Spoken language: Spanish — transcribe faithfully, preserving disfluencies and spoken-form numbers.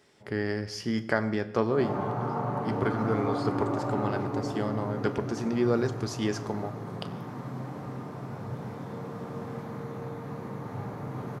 que sí cambia todo y, y por ejemplo en los deportes como la natación o en deportes individuales, pues sí es como